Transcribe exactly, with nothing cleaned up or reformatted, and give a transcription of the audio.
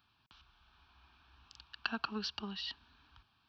как выспалась